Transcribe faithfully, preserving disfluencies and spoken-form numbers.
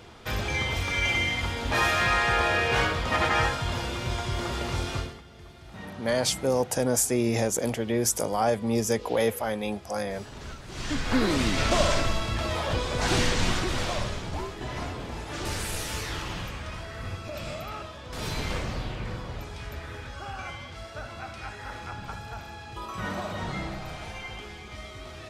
Nashville, Tennessee has introduced a live music wayfinding plan.